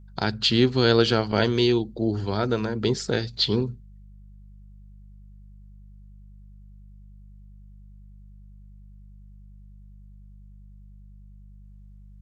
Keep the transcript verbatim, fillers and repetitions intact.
Ativa, ela já vai meio curvada, né? Bem certinho.